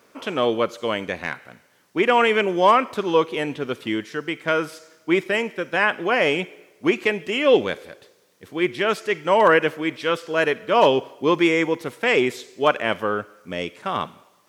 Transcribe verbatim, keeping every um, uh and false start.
to know what's going to happen. We don't even want to look into the future because we think that that way we can deal with it. If we just ignore it, if we just let it go, we'll be able to face whatever may come.